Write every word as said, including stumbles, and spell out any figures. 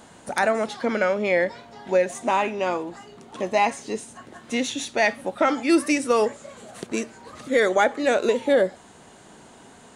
So I don't want you coming on here with a snotty nose, because that's just disrespectful. Come use these little, these, here, wipe your nose, here.